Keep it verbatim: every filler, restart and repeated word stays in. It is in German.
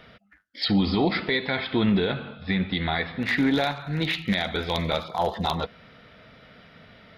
Zu so später Stunde sind die meisten Schüler nicht mehr besonders aufnahmefähig.